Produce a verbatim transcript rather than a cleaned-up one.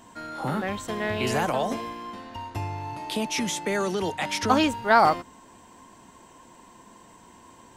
Huh? Mercenary. Is that all? Can't you spare a little extra? Oh, he's broke.